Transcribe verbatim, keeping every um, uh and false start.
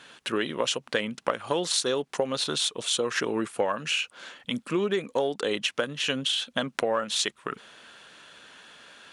three was obtained by wholesale promises of social reforms, including old age pensions and poor and sick relief.